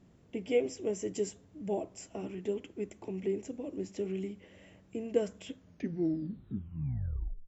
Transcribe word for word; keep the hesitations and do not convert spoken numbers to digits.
The game's messages boards are riddled with complaints about Mister Really indestructible.